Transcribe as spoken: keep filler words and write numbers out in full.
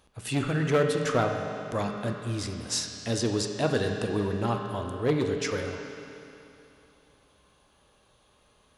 A few hundred yards of travel brought uneasiness, as it was evident that we were not on the regular trail.